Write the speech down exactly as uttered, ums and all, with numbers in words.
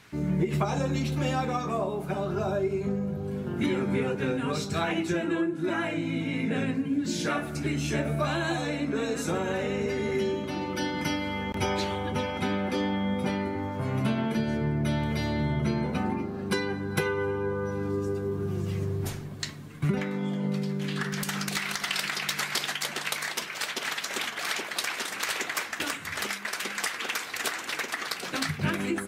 Ich falle nicht mehr darauf herein. Wir werden nur streiten und leidenschaftliche Feinde sein. Doch das ist